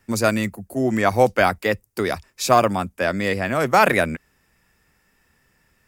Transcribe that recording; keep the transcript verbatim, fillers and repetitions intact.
semmoisia niin kuin kuumia hopeakettuja, charmantteja miehiä. Ne oli värjännyt.